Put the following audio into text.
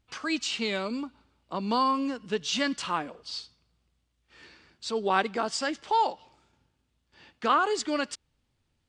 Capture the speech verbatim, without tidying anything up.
preach him among the Gentiles. So why did God save Paul? God is going to